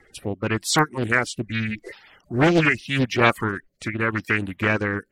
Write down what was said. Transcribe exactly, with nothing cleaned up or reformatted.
successful, but it certainly has to be really a huge effort to get everything together.